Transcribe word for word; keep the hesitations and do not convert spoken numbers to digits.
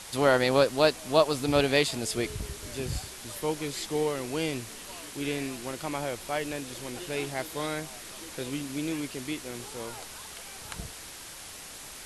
Where I mean, what what what was the motivation this week? Just just focus, score, and win. We didn't want to come out here fighting. Nothing. Just want to play, have fun, because we we knew we can beat them. So.